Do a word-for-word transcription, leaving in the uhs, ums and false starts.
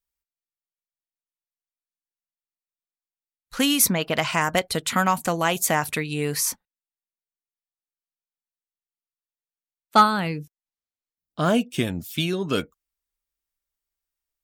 Please make it a habit to turn off the lights after use. five. I can feel the